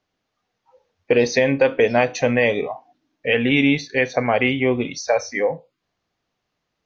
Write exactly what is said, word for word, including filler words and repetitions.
Presenta penacho negro, el iris es amarillo grisáceo.